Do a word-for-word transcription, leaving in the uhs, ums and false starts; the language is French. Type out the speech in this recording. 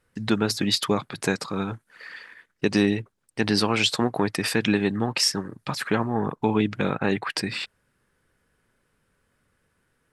de masse de l'histoire, peut-être. euh, Il y a des, il y a des enregistrements qui ont été faits de l'événement qui sont particulièrement euh, horribles à, à écouter.